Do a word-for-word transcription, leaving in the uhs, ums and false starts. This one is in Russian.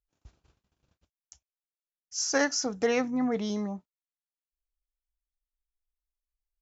секс в древнем риме